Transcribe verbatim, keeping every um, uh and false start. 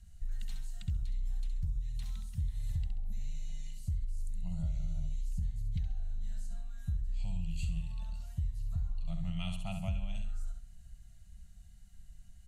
Holy shit. Like my mouse pad, by the way.